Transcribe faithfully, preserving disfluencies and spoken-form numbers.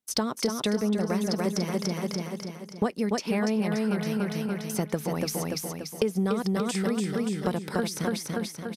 Stop, Stop disturbing, disturbing the rest, the rest of the dead. dead, dead, dead. What you're what tearing, tearing and hurting, hurting, hurting, said the voice, is not, not a tree, but a person. person.